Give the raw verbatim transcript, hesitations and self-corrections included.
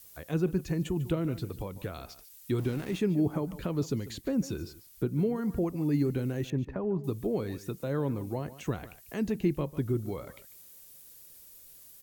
as a potential donor to the podcast. Your donation will help cover some expenses, but more importantly, your donation tells the boys that they are on the right track and to keep up the good work.